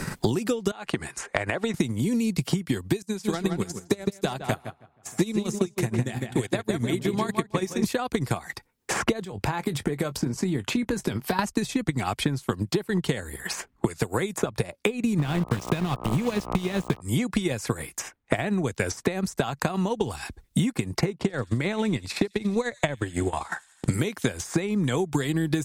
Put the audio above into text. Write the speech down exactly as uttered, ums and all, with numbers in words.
legal documents, and everything you need to keep your business running with Stamps dot com. Seamlessly connect with every major marketplace and shopping cart. Schedule package pickups and see your cheapest and fastest shipping options from different carriers, with rates up to eighty-nine percent off U S P S and U P S rates. And with the Stamps dot com mobile app, you can take care of mailing and shipping wherever you are. Make the same no-brainer decision.